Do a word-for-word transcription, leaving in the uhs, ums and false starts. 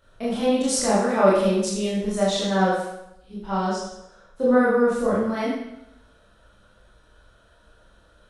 And can you discover how it came to be in the possession of, he paused, the murderer of Thornton Lyne?